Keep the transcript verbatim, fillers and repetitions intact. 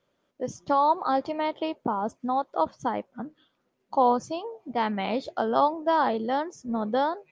The storm ultimately passed north of Saipan, causing damage along the island's northern